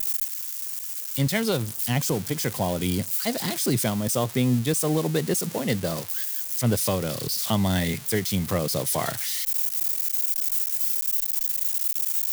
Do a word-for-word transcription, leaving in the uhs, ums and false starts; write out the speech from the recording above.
In terms of actual picture quality, I've actually found myself being just a little bit disappointed though from the photos on my thirteen Pro so far.